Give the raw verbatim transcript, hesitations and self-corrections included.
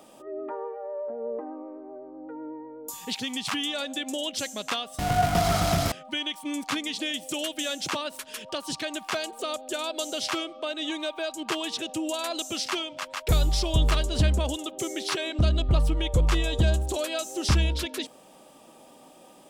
Ich kling nicht wie ein Dämon, check mal das. Wenigstens kling ich nicht so wie ein Spaß. Dass ich keine Fans hab, ja man, das stimmt. Meine Jünger werden durch Rituale bestimmt. Kann schon sein, dass ich ein paar Hunde für mich schäme. Deine Blasphemie kommt dir jetzt teuer zu stehen. Schick dich